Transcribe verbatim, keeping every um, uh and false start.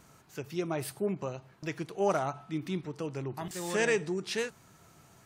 să fie mai scumpă decât ora din timpul tău de lucru. Se reduce